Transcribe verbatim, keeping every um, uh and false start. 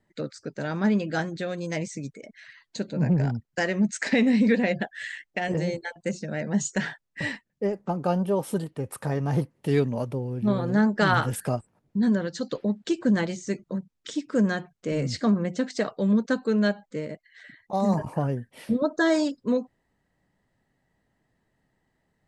トを作ったらあまりに頑丈になりすぎて、ちょっとなんかうん。誰も使えないぐらいな感じにえ、なってしまいました。え、が頑丈すぎて使えないっていうのはどういもうなうん意味か、ですか？なんだろう、ちょっと大きくなりすぎ、大きくなって、しうん。かもめちゃくちゃ重たくなって、ああ、でなんかはい。重たい木